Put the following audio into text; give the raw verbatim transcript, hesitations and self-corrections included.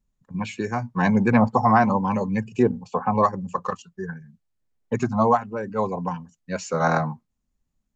مالناش فيها، مع ان الدنيا مفتوحه معانا ومعانا امنيات كتير، بس سبحان الله الواحد ما فكرش فيها يعني. حته ان هو واحد بقى يتجوز اربعه مثلا، يا سلام.